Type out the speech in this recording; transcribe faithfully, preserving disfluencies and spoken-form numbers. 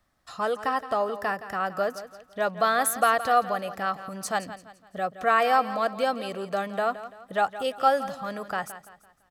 हल्का तौलका कागज र बाँसबाट बनेका हुन्छन् र प्राय मध्य मेरुदण्ड र एकल धनुका